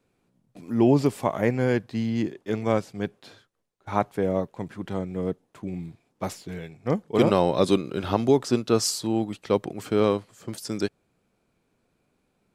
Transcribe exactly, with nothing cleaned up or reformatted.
lose Vereine, die irgendwas mit Hardware, Computer, Nerdtum basteln, ne? Oder? Genau, also in Hamburg sind das so, ich glaube ungefähr fünfzehn, sechzehn